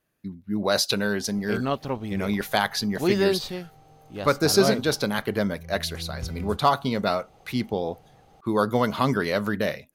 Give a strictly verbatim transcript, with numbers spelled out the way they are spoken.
you, you Westerners and your, you know, your facts and your Cuídense. Figures. Yes, but this isn't just an academic exercise. I mean, we're talking about people who are going hungry every day.